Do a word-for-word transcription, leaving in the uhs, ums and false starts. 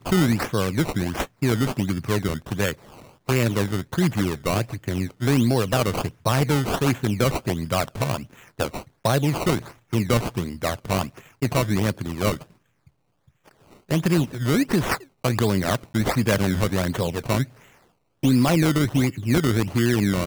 clues for our listeners who are listening to the program today. And as a preview of that, you can learn more about us at Bible Safe Investing dot com. That's Bible Safe Investing dot com. We're talking to Anthony Rose. Anthony, rates are going up. We see that in headlines all the time. In my neighborhood, neighborhood here in uh,